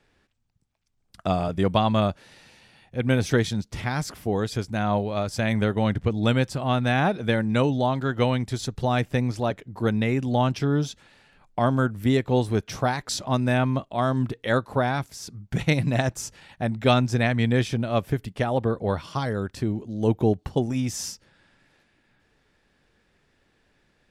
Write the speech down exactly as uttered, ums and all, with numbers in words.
Uh, the Obama administration's task force is now uh, saying they're going to put limits on that. They're no longer going to supply things like grenade launchers, armored vehicles with tracks on them, armed aircrafts, bayonets, and guns and ammunition of fifty caliber or higher to local police.